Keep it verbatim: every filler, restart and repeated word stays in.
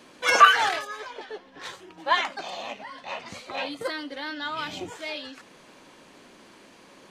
Vai! Aí sangrando, eu acho feio isso.